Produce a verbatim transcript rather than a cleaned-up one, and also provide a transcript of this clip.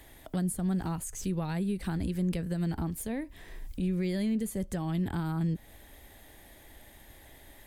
when someone asks you why, you can't even give them an answer. You really need to sit down and